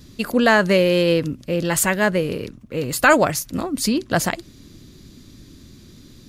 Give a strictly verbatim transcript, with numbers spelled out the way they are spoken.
película de eh, la saga de eh, Star Wars, ¿no? Sí, las hay.